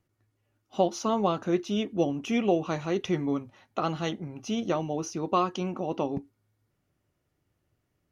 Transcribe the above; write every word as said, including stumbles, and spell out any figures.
學生話佢知皇珠路係喺屯門，但係唔知有冇小巴經嗰度